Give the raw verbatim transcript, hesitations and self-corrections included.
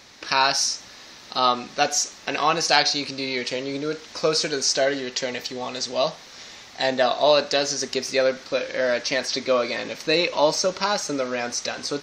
pass. Um, that's an honest action you can do to your turn. You can do it closer to the start of your turn if you want as well. And uh, all it does is it gives the other player a chance to go again. If they also pass, then the round's done. So